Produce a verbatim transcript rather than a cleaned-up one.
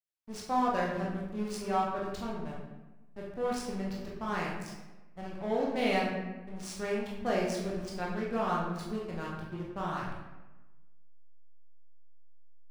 His father had refused the offered atonement, had forced him into defiance, and an old man in a strange place with his memory gone was weak enough to be defied.